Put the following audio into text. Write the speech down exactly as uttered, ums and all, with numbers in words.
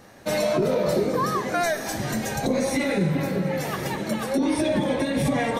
Question. Who's important for